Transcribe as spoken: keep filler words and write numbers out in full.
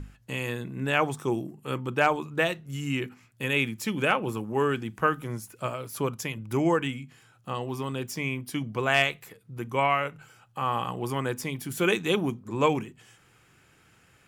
And that was cool. Uh, but that was that year in eighty-two, that was a worthy Perkins uh, sort of team. Doherty uh, was on that team too. Black, the guard, uh, was on that team too. So they, they were loaded.